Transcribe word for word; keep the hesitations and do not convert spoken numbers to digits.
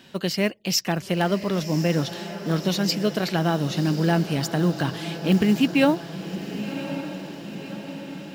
que ser excarcelado por los bomberos. Los dos han sido trasladados en ambulancia hasta Luca. En principio,